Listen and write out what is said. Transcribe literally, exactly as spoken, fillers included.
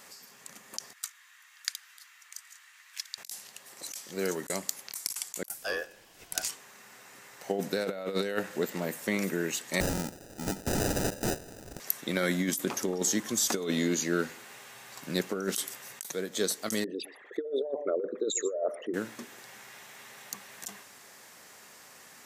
There we go. Pulled that out of there with my fingers and, you know, use the tools. You can still use your nippers, but it just, I mean, it just peels off now. Look at this raft here.